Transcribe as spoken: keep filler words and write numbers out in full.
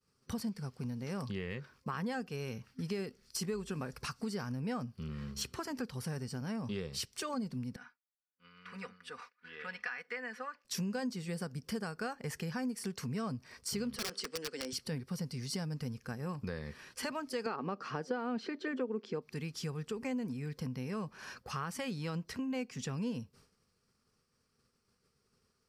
퍼센트 갖고 있는데요. 예. 만약에 이게 지배구조를 막 이렇게 바꾸지 않으면 음. 십 퍼센트를 더 사야 되잖아요. 예. 십조 원이 듭니다. 음. 돈이 없죠. 예. 그러니까 아예 떼내서 중간 지주회사 밑에다가 에스케이하이닉스를 두면 지금처럼 지분율 그냥 이십 점 일 퍼센트 유지하면 되니까요. 네. 세 번째가 아마 가장 실질적으로 기업들이 기업을 쪼개는 이유일 텐데요. 과세 이연 특례 규정이